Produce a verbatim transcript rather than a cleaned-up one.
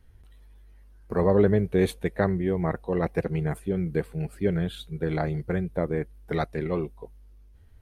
Probablemente este cambio marcó la terminación de funciones de la imprenta de Tlatelolco.